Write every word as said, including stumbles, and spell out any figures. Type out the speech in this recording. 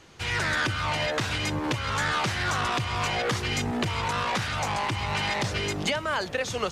Llama al tres uno